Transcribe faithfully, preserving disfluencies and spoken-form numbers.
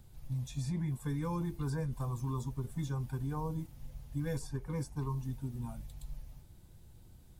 Gli incisivi inferiori presentano sulla superficie anteriori diverse creste longitudinali.